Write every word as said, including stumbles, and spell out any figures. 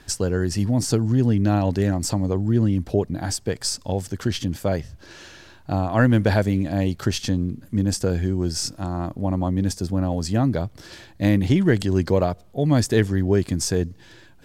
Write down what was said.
this letter is he wants to really nail down some of the really important aspects of the Christian faith. Uh, I remember having a Christian minister who was uh, one of my ministers when I was younger, and he regularly got up almost every week and said,